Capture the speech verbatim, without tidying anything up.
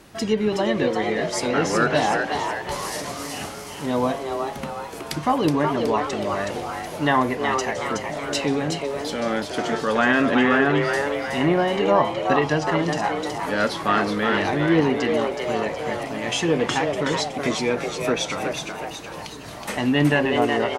To give you a land over here, so this is bad. You know what? You probably wouldn't have blocked him wide. Now I'll get my attack for two in. So I'm switching for a land, any land? Any land at all, but it does come intact. Yeah, that's fine with me. Yeah, I really did not play that correctly. I should have attacked first because you have first strike. And then done it on your